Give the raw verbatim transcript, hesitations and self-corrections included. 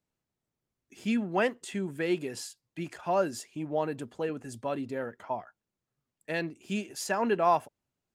he went to Vegas because he wanted to play with his buddy Derek Carr. And he sounded off